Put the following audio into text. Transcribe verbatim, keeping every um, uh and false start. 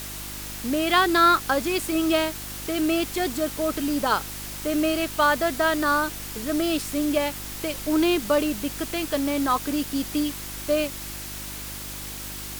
मेरा नांऽ अजय सिंह ऐ ते में झज्जर कोटली दा ते मेरे फादर दा नांऽ रमेश सिंह ऐ ते उ'नें बड़ी दिक्कतें कन्नै नौकरी कीती ते